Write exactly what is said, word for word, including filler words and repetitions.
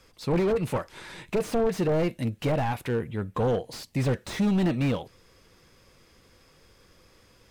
So what are you waiting for? Get started today and get after your goals. These are two-minute meals.